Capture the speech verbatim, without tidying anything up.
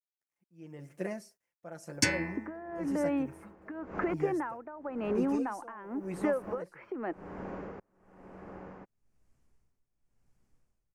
Y en el tres, para salvar el mundo, él se sacrificó. Y ya está. ¿Y qué hizo Ubisoft con eso?